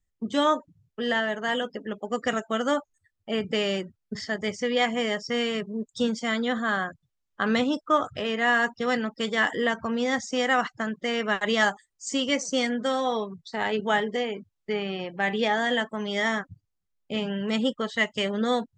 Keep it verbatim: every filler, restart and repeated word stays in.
Yo, la verdad, lo que, lo poco que recuerdo eh, de, o sea, de ese viaje de hace quince años a, a México era que, bueno, que ya la comida sí era bastante variada. Sigue siendo, o sea, igual de, de variada la comida en México, o sea, que uno